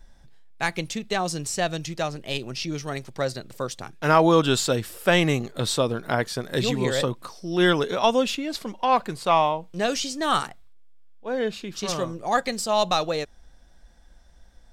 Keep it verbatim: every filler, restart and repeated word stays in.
back in two thousand seven, two thousand eight, when she was running for president the first time. And I will just say, feigning a Southern accent, as You'll you will so clearly, although she is from Arkansas. No, she's not. Where is she from? She's from Arkansas by way of